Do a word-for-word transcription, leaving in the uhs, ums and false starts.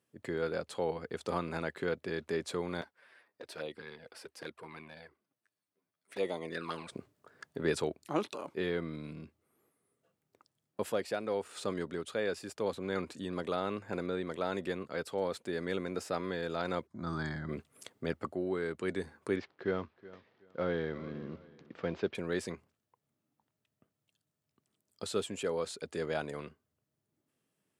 kører. Jeg tror efterhånden, han har kørt uh, Daytona. Jeg tør ikke uh, at sætte tal på, men uh, flere gange end Jan Magnussen, vil jeg tro. Hold da. Øhm, og Frederik Schandorf, som jo blev treer sidste år, som nævnt, i en McLaren. Han er med i McLaren igen, og jeg tror også, det er mere eller mindre samme uh, line-up med, uh, med et par gode uh, britte, britiske kører og, uh, for Inception Racing. Og så synes jeg jo også, at det er værd at nævne,